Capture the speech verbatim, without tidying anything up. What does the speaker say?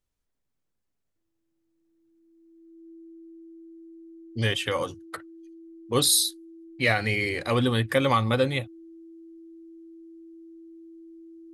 ماشي اقول. بص، يعني قبل ما نتكلم عن مدني